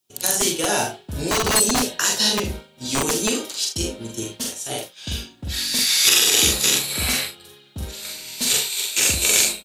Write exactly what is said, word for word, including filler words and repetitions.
風が喉に当たるようにしてみてください。